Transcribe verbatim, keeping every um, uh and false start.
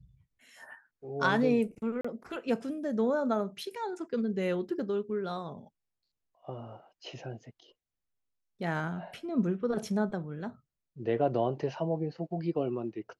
오 완전 아니 물론 그 야 근데 너랑 나랑 피가 안 섞였는데 어떻게 널 골라? 아 치사한 새끼. 야, 피는 물보다 진하다 몰라? 내가 너한테 사 먹인 소고기가 얼만데